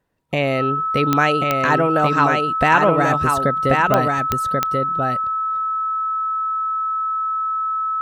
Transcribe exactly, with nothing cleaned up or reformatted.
and they might. And I don't know how might, battle rap is scripted. Battle rap is scripted, but.